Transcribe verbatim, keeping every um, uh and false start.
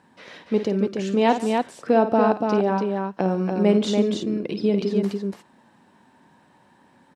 mit dem, mit dem Schmerzkörper der, der ähm, Menschen hier in diesem, in diesem